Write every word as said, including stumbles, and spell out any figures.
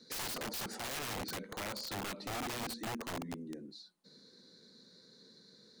It is of the firing that caused the Martinians inconvenience.